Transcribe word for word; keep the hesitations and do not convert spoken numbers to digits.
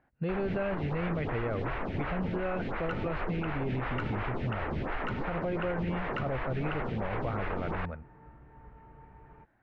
नैरोजा जिनै मायथाइयाव बिथांजोआ स्टार प्लासनि रियेलिटी दिन्थिफुंनाय सारभाइभारनि भारतारि रोखोमाव बाहागो लादोंमोन।